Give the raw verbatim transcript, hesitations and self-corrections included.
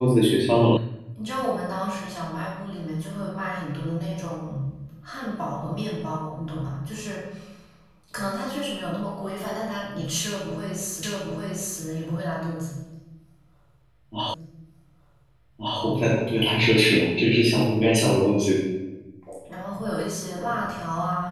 都在学校了。你知道我们当时小卖部里面就会卖很多的那种汉堡和面包，你懂吗？就是可能它确实没有那么规范，但它你吃了不会死，吃了不会死，也不会拉肚子。啊，我不太懂这个太奢侈了，这个是小应该小的东西。然后会有一些辣条啊，